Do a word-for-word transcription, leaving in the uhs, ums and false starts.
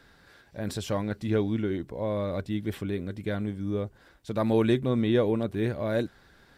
af en sæson, at de har udløb, og, og de ikke vil forlænge, og de gerne vil videre. Så der må jo ligge noget mere under det, og alt